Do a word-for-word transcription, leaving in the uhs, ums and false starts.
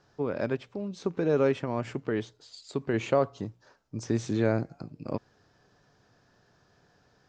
Pô, era tipo um super-herói chamado Super, Super Choque. Não sei se já.